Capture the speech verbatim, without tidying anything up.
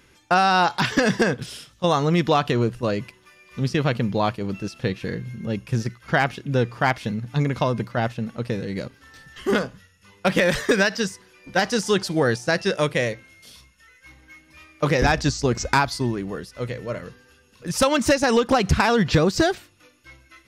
Uh, hold on. Let me block it with like. Let me see if I can block it with this picture. Like, cause the crap, the craption. I'm gonna call it the craption. Okay, there you go. Okay, that just that just looks worse. That just okay. Okay, that just looks absolutely worse. Okay, whatever. Someone says I look like Tyler Joseph.